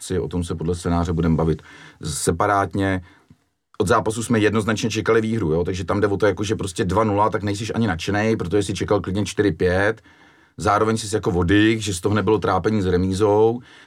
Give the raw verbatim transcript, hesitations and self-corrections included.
akci, o tom se podle scénáře budeme bavit separátně. Od zápasu jsme jednoznačně čekali výhru, jo? Takže tam jde o to, jako, že prostě dva nula, tak nejsiš ani nadšenej, protože si čekal klidně čtyři pět, zároveň jsi jako oddych, že z toho nebylo trápení s remízou,